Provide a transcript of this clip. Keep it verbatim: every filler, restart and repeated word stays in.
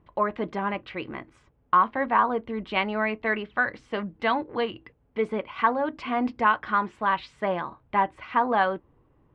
Orthodontic treatments. Offer valid through January thirty-first, so don't wait. Visit hellotend dot com slash sale. That's hello.